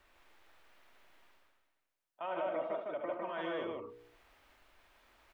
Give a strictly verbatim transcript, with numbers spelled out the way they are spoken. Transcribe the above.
Ah, la plaza, la plaza mayor.